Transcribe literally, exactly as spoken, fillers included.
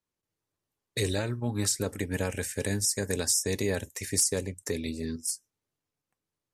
El álbum es la primera referencia de la serie Artificial Intelligence.